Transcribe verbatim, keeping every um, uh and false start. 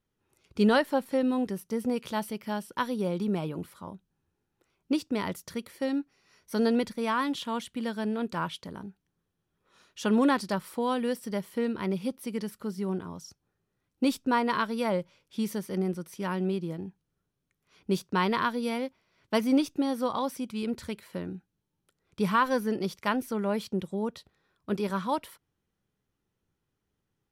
Die Neuverfilmung des Disney-Klassikers Ariel, die Meerjungfrau. Nicht mehr als Trickfilm, sondern mit realen Schauspielerinnen und Darstellern. Schon Monate davor löste der Film eine hitzige Diskussion aus. Nicht meine Ariel, hieß es in den sozialen Medien. Nicht meine Ariel, weil sie nicht mehr so aussieht wie im Trickfilm. Die Haare sind nicht ganz so leuchtend rot und ihre Haut